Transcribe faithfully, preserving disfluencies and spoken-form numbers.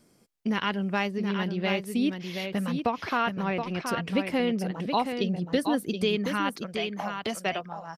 eine Art und Weise, wie man die Welt sieht, wenn man Bock hat, neue Dinge zu entwickeln, wenn man oft irgendwie Business-Ideen hat und denkt, oh, das wäre doch mal